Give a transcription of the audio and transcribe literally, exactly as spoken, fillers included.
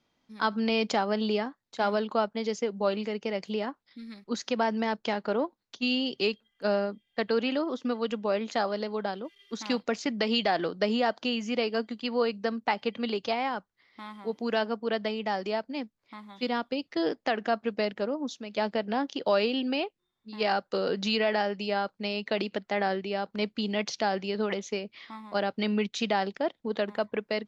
हम्म। आपने चावल लिया, हम्म। चावल को आपने जैसे बॉईल करके रख लिया। हम्म। उसके बाद में आप क्या करो कि एक अ, कटोरी लो, उसमें वो जो बॉइल्ड चावल है वो डालो, उसके हाँ ऊपर से दही डालो। दही आपके इजी रहेगा क्योंकि वो एकदम पैकेट में लेके आए आप। हाँ वो हाँ पूरा का पूरा दही डाल दिया आपने। हाँ हाँ फिर आप एक तड़का प्रिपेयर करो। उसमें क्या करना कि ऑयल में ये हाँ आप जीरा डाल दिया आपने, कड़ी पत्ता डाल दिया आपने, पीनट्स डाल दिए थोड़े से, हाँ हाँ और आपने मिर्ची डालकर वो हाँ तड़का प्रिपेयर